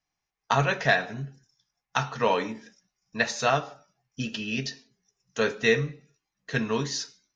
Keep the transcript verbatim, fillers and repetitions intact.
Ar y cefn, ac roedd, nesaf, i gyd, doedd dim cynnwys.